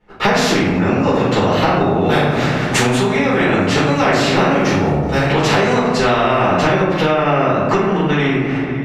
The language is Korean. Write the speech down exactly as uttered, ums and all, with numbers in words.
할 수 있는 것부터 하고 네. 중소기업에는 적응할 시간을 주고 네. 또 자영업자, 자영업자 그런 분들이